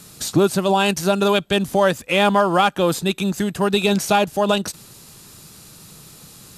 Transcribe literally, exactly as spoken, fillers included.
Exclusive Alliance is under the whip in fourth. Amarocco sneaking through toward the inside, four lengths.